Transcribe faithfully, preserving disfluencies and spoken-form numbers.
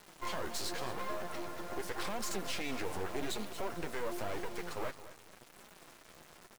parts is common. With the constant changeover, it is important to verify that the correct